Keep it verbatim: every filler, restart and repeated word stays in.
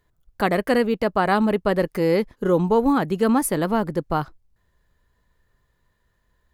கடற்கரை வீட்ட பராமரிப்பதற்கு ரொம்பவும் அதிகமா செலவாகுதுப்பா.